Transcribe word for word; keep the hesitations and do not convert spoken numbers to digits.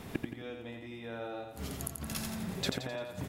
It'd be good maybe uh, to have